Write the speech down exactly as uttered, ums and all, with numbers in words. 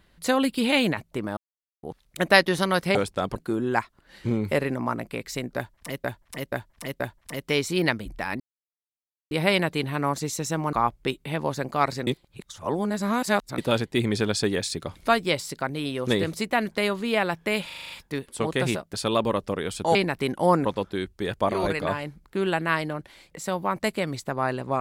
Se olikin heinättimen. Ja täytyy sanoa, että heinättimen kyllä, hmm. erinomainen keksintö, että, että, että, että ei siinä mitään. Ja heinätinhän on siis se semmoinen kaappi hevosen karsin. Hiksualuunensahan se on. Tai sitten ihmiselle se Jessica. Tai Jessica, niin just. Niin. Sitä nyt ei ole vielä tehty. Se on kehittäessä laboratoriossa. Heinätin on prototyyppiä paraikaa. Juuri näin, kyllä näin on. Se on vaan tekemistä vaille vaan.